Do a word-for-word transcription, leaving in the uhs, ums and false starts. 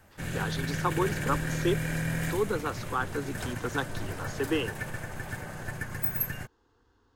Viagem de sabores pra você, todas as quartas e quintas aqui na C B N.